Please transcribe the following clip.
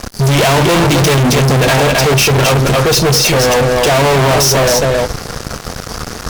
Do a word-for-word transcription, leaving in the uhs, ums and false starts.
The album begins with an adaptation of the Christmas carol, Gallows Wassail.